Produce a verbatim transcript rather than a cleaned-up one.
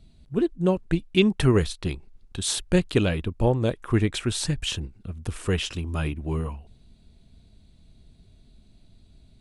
Would it not be interesting to speculate upon that critic's reception of the freshly made world?